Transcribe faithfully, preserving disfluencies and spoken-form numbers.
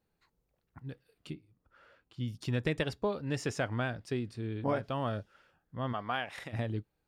qui, qui, qui ne t'intéresse pas nécessairement. Tu sais, tu, ouais. mettons, euh, moi, ma mère, elle,